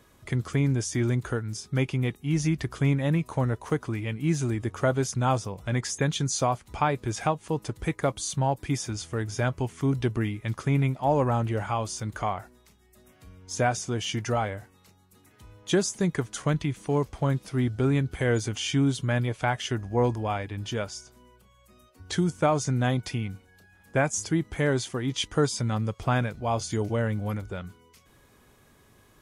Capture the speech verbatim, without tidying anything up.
can clean the ceiling curtains, making it easy to clean any corner quickly and easily. The crevice nozzle and extension soft pipe is helpful to pick up small pieces, for example food debris, and cleaning all around your house and car. Zassler Shoe Dryer. Just think of twenty-four point three billion pairs of shoes manufactured worldwide in just two thousand nineteen. That's three pairs for each person on the planet whilst you're wearing one of them.